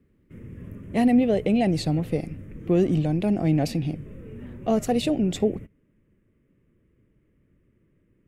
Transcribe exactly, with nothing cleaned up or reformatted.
Jeg har nemlig været i England i sommerferien, både i London og i Nottingham. Og traditionen tro,